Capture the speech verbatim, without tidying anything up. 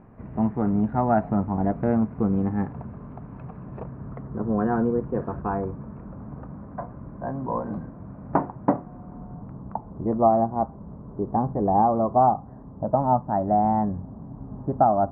ตรงส่วนนี้เข้ากับส่วนของอะแดปเตอร์ส่วนนี้นะฮะแล้วผมก็จะเอานี่ไปเสียบกับไฟด้านบนเรียบร้อยแล้วครับติดตั้งเสร็จแล้วเราก็จะต้องเอาสายแลนที่ต่อกับ